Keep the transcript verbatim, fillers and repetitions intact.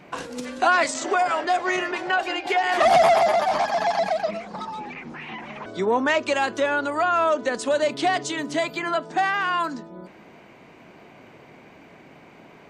I swear I'll never eat a McNugget again! You won't make it out there on the road. That's why they catch you and take you to the pound.